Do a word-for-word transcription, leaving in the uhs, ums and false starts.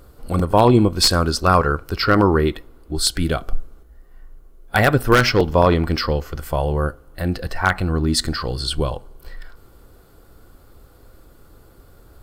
When the volume of the sound is louder, the tremor rate will speed up. I have a threshold volume control for the follower and attack and release controls as well.